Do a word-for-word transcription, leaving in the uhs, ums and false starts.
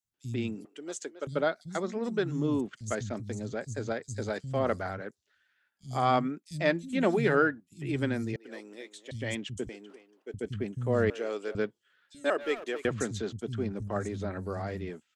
being optimistic, but but I, I was a little bit moved by something as I as I as I thought about it. Um, and you know, we heard even in the opening exchange between between Corey and Joe that, that there are big differences between the parties on a variety of